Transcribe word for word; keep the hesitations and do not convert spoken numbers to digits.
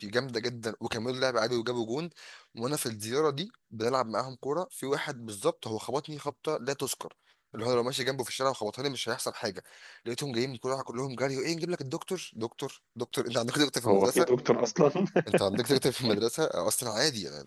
جامده جدا وكملوا لعب عادي وجابوا جون. وانا في الزياره دي بنلعب معاهم كوره، في واحد بالظبط هو خبطني خبطه لا تذكر، اللي هو لو ماشي جنبه في الشارع وخبطها لي مش هيحصل حاجه. لقيتهم جايين من كل كلهم جري، ايه نجيب لك الدكتور، دكتور دكتور انت عندك دكتور في هو في المدرسه؟ دكتور اصلا؟ انت عندك دكتور في المدرسه؟ اصلا عادي يعني.